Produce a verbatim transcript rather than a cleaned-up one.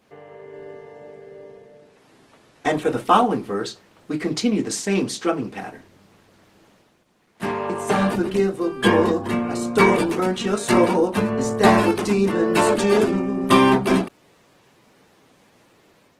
And for the following verse, we continue the same strumming pattern. It's unforgivable, I stole and burnt your soul. Is that what demons do?